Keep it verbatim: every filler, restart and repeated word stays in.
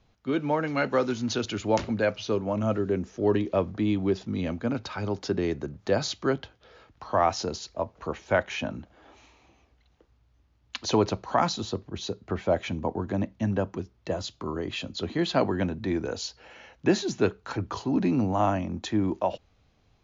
Good morning, my brothers and sisters. Welcome to episode one hundred forty of Be With Me. I'm going to title today, The Desperate Process of Perfection. So it's a process of perfection, but we're going to end up with desperation. So here's how we're going to do this. This is the concluding line to a